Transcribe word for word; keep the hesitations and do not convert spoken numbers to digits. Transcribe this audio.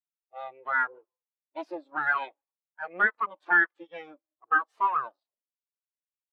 And um, this is where a map I will talk to you about soils.